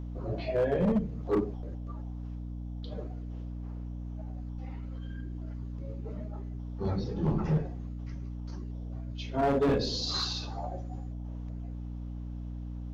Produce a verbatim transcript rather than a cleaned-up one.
Okay. Try this.